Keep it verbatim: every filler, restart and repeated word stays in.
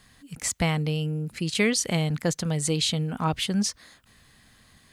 expanding features and customization options.